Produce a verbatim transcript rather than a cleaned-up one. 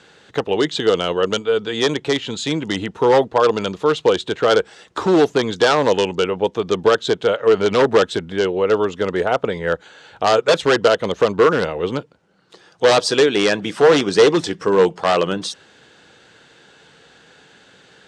a couple of weeks ago now, Redmond, uh, the indication seemed to be he prorogued Parliament in the first place to try to cool things down a little bit about the, the Brexit uh, or the no Brexit deal, whatever is going to be happening here. Uh, that's right back on the front burner now, isn't it? Well, absolutely. And before he was able to prorogue Parliament,